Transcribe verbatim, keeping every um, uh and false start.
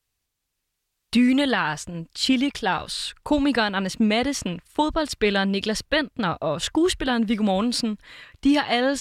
Dyne Larsen, Chili Claus, komikeren Anders Matthesen, fodboldspilleren Niklas Bentner og skuespilleren Viggo Mortensen, de har alle